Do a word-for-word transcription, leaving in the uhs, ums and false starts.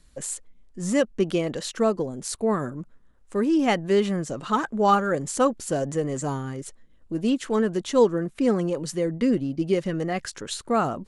Zip began to struggle and squirm, for he had visions of hot water and soap suds in his eyes, with each one of the children feeling it was their duty to give him an extra scrub.